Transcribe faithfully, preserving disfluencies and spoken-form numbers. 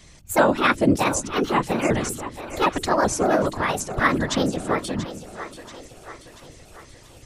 So half in jest and half in earnest, Capitola soliloquized upon her change of fortune.